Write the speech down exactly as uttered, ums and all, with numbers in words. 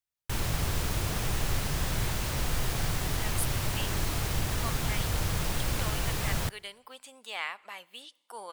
Đến quý thính giả bài viết của